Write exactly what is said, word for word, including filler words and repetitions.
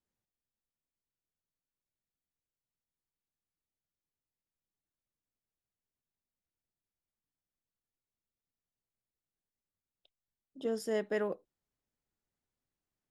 Yo sé, pero